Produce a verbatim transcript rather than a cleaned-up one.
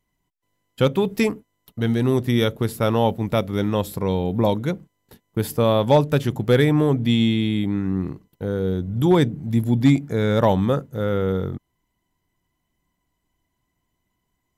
Ciao a tutti, benvenuti a questa nuova puntata del nostro blog. Questa volta ci occuperemo di mh, eh, due D V D eh, ROM. Eh,